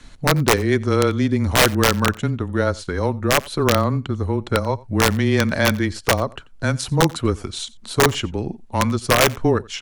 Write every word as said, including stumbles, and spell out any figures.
One day, the leading hardware merchant of Grassdale drops around to the hotel where me and Andy stopped and smokes with us, sociable, on the side porch.